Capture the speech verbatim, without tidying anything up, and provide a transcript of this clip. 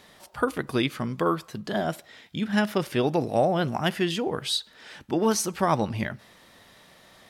perfectly from birth to death, you have fulfilled the law and life is yours. But what's the problem here?